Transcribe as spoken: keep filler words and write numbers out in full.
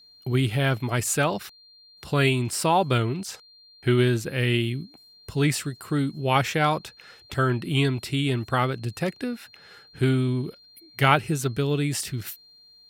we have myself playing Sawbones, who is a police recruit washout turned E M T and private detective who got his abilities to